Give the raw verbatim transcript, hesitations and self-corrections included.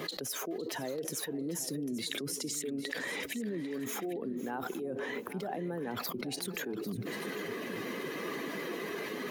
das Vorurteil, dass Feministinnen nicht lustig sind, vier Millionen vor und nach ihr wieder einmal nachdrücklich zu töten.